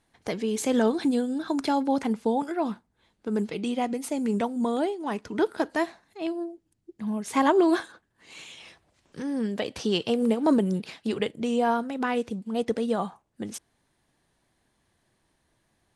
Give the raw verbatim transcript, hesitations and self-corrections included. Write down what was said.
Tại vì xe lớn hình như nó không cho vô thành phố nữa rồi. Và mình phải đi ra bến xe miền Đông mới ngoài Thủ Đức thật á. Em Ồ, xa lắm luôn á. Ừ, vậy thì em nếu mà mình dự định đi ờ, máy bay thì ngay từ bây giờ mình